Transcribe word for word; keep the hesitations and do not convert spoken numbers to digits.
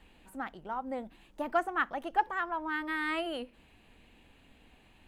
สมัครอีกรอบนึงแกก็สมัครแล้วแกก็ตามเรามาไง